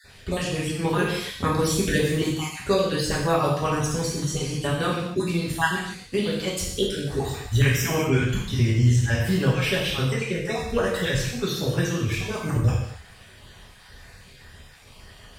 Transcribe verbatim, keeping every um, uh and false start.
Moi, je me dis pour eux, impossible vu l'état du corps de savoir pour l'instant s'il s'agit d'un homme ou d'une femme. Une requête est tout court. Direction de Touquet-l'Église, la ville recherche un délégataire pour la création de son réseau de chanteurs urbains.